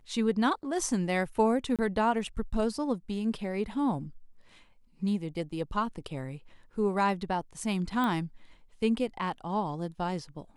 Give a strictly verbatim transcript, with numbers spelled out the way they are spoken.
She would not listen, therefore, to her daughter's proposal of being carried home. Neither did the apothecary, who arrived about the same time, think it at all advisable.